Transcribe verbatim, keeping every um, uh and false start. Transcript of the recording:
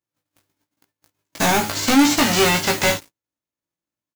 Так, семьдесят девять опять.